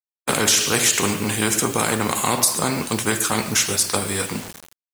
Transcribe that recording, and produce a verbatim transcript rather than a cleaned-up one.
als Sprechstundenhilfe bei einem Arzt an und will Krankenschwester werden.